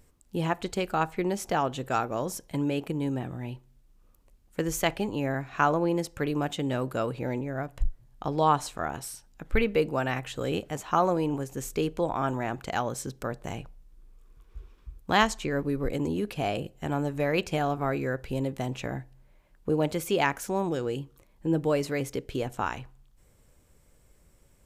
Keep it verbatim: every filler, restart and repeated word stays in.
You have to take off your nostalgia goggles and make a new memory. For the second year, Halloween is pretty much a no-go here in Europe. A loss for us. A pretty big one, actually, as Halloween was the staple on-ramp to Ellis's birthday. Last year, we were in the U K, and on the very tail of our European adventure, we went to see Axel and Louie, and the boys raced at P F I.